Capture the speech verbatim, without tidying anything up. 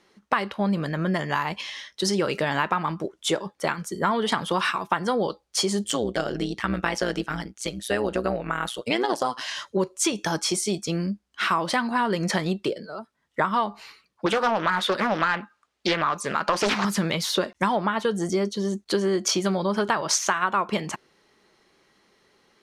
拜托你们能不能来就是有一个人来帮忙补救这样子。然后我就想说好，反正我其实住的离他们拍摄的地方很近，所以我就跟我妈说，因为那个时候我记得其实已经好像快要凌晨一点了，然后我就跟我妈说，因为我妈夜猫子嘛，都是夜猫子没睡，然后我妈就直接就是就是骑着摩托车带我杀到片场。